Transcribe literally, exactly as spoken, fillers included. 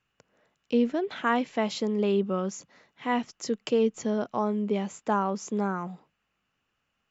Even high fashion labels have to cater on their styles now.